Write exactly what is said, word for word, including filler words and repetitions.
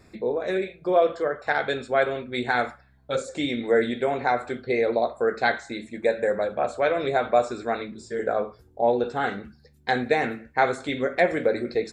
Why don't we go out to our cabins? Why don't we have a scheme where you don't have to pay a lot for a taxi if you get there by bus? Why don't we have buses running to Sirdal all the time? And then have a scheme where everybody who takes